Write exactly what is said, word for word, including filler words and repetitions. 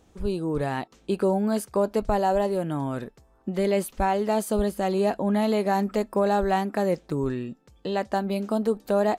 figura y con un escote palabra de honor. De la espalda sobresalía una elegante cola blanca de tul. La también conductora